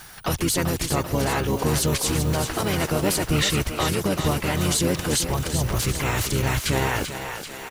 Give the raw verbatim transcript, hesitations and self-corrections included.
A tizenöt tagból álló konszorciumnak, amelynek a vezetését a Nyugat-Balkáni Zöld Központ Non-Profit Kft. Látja el.